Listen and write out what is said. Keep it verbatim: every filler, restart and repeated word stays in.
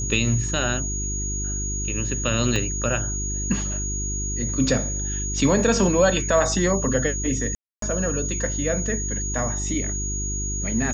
pensar que no sé para dónde disparar. Escucha, si vos entras a un lugar y está vacío, porque acá dice, vas a una biblioteca gigante, pero está vacía, no hay nada.